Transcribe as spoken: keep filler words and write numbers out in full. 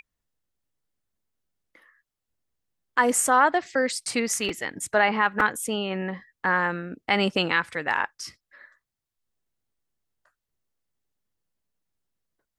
I saw the first two seasons, but I have not seen um, anything after that.